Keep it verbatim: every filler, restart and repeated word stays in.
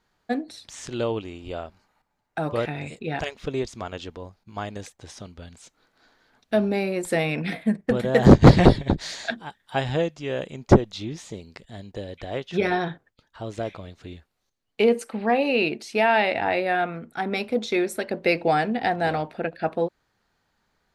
Slowly, yeah. But Okay, it, yeah. thankfully, it's manageable, minus the sunburns. Mm. Amazing. But uh, I, I heard you're into juicing and uh, dietary. Yeah, How's that going for you? it's great. Yeah, I, I um I make a juice like a big one and then Yeah. I'll put a couple